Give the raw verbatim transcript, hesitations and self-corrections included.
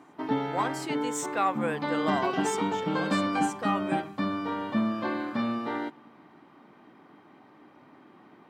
once you discover the law of assumption, once you discover